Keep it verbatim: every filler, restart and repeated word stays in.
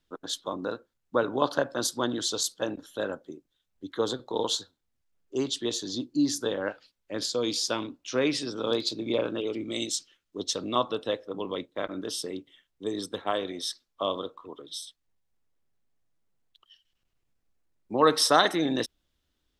responder. Well, what happens when you suspend therapy? Because, of course, H P S C is there, and so if some traces of H D V R N A remains which are not detectable by current assay, there is the high risk of recurrence. More exciting in the